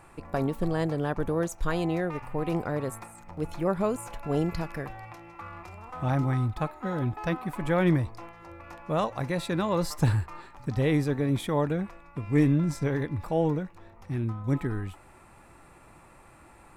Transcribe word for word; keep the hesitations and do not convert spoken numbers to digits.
by Newfoundland and Labrador's pioneer recording artists, with your host, Wayne Tucker. I'm Wayne Tucker, and thank you for joining me. Well, I guess you noticed the days are getting shorter, the winds are getting colder, and winter's